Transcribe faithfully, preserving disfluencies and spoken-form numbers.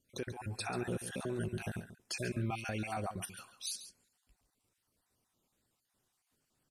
ten Montana film and ten Malayalam films.